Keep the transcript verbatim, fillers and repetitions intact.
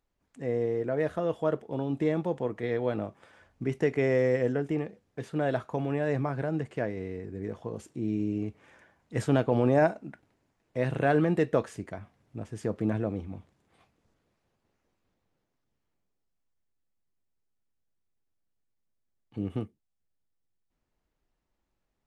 Eh, lo había dejado de jugar por un tiempo porque, bueno, viste que el LoL tiene, es una de las comunidades más grandes que hay eh, de videojuegos y es una comunidad, es realmente tóxica. No sé si opinas lo mismo. Ujú.